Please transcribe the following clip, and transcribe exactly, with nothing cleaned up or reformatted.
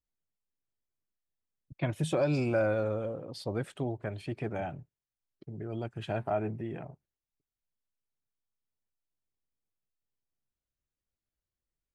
كان في سؤال آه، صادفته كان فيه كده يعني. كان بيقول لك مش عارف عدد دقيقة.